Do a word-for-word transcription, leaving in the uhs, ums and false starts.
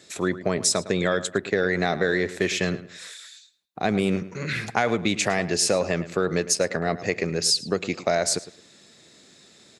three point something yards per carry, not very efficient. I mean, I would be trying to sell him for a mid second round pick in this rookie class.